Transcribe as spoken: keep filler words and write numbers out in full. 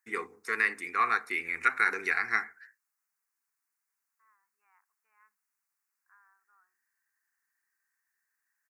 ví dụ, cho nên chuyện đó là chuyện rất là đơn giản ha.